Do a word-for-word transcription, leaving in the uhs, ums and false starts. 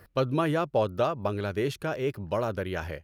پدما یا پودّا بنگلہ دیش کا ایک بڑا دریا ہے۔